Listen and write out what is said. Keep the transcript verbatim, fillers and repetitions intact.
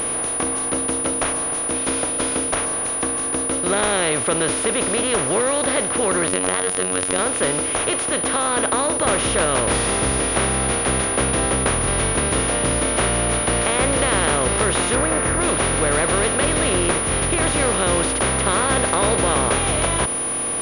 Live from the Civic Media World Headquarters in Madison, Wisconsin, it's the Todd Alba Show. And now, pursuing truth wherever it may lead, here's your host, Todd Alba.